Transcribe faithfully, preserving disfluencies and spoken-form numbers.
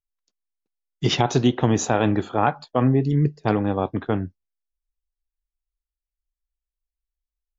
Ich hatte die Kommissarin gefragt, wann wir die Mitteilung erwarten können.